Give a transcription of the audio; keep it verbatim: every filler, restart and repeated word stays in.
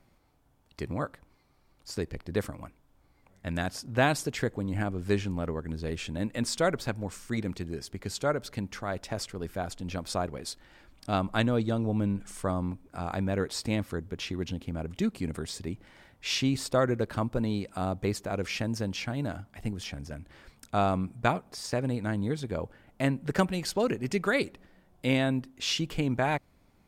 It didn't work. So they picked a different one. And that's that's the trick when you have a vision-led organization. And, and startups have more freedom to do this because startups can try, test really fast and jump sideways. Um, I know a young woman from, uh, I met her at Stanford, but she originally came out of Duke University. She started a company uh, based out of Shenzhen, China. I think it was Shenzhen, um, about seven, eight, nine years ago. And the company exploded. It did great. And she came back